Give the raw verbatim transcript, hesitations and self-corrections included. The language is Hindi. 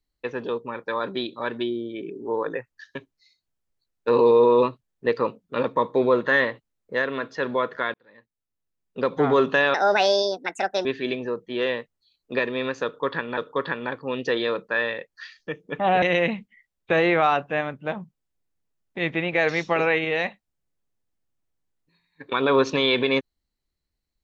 कैसे जोक मारते हैं, और भी और भी वो वाले। तो देखो, मतलब पप्पू बोलता है, यार मच्छर बहुत काट रहे हैं। गप्पू हाँ। बोलता है, ओ भाई मच्छरों के भी फीलिंग्स होती है, गर्मी में सबको ठंडा सबको ठंडा खून चाहिए होता है। अरे सही बात है, मतलब इतनी गर्मी पड़ रही है। मतलब उसने ये भी नहीं